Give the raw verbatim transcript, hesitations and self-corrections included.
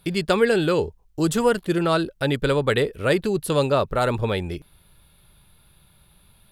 ఇది తమిళంలో ఉఝవర్ తిరునాల్ అని పిలువబడే రైతు ఉత్సవంగా ప్రారంభమైంది.